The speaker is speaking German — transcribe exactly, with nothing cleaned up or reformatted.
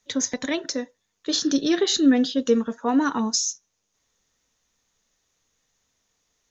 Ritus verdrängte, wichen die irischen Mönche dem Reformer aus.